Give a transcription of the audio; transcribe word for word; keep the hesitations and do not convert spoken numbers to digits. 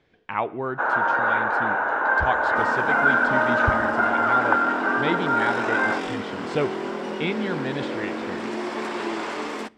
outward to trying to talk specifically to these parents about how to maybe navigate this tension. So in your ministry experience,